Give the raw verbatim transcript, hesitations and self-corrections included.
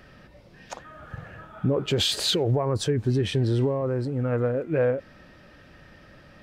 not just sort of one or two positions as well. There's, you know, they're, they're